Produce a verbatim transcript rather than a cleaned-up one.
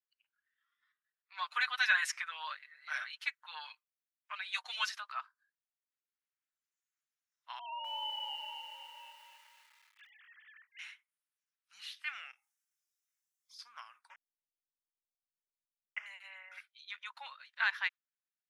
まあこれことじゃないですけど、はい、結構あの横文字とか。あえにしてもそんなんあるか。えー、よ横あはい